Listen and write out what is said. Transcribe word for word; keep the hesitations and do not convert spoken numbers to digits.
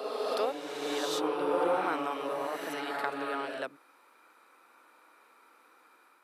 e lasciando Roma, andando a casa di Riccardo che erano lì da